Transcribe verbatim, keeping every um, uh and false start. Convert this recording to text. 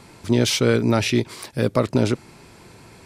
Również nasi partnerzy